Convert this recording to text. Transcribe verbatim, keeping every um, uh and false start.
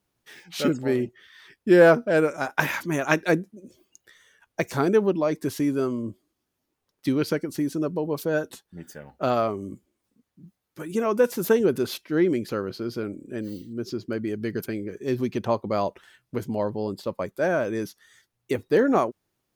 should be. Yeah, and I, I, man, I, I, I kind of would like to see them do a second season of Boba Fett. Me too. Um, but you know, that's the thing with the streaming services, and and this is maybe a bigger thing as we could talk about with Marvel and stuff like that. Is if they're not